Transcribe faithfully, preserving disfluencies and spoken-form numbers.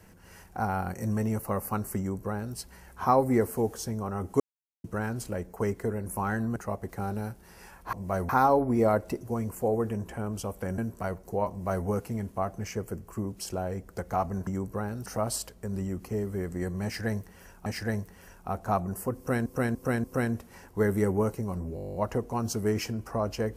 uh, in many of our Fun for You brands, how we are focusing on our good brands like Quaker Environment, Tropicana, by how we are t going forward in terms of the by, by working in partnership with groups like the Carbon for You brand, Trust in the U K, where we are measuring, measuring our carbon footprint, print, print, print, where we are working on water conservation projects.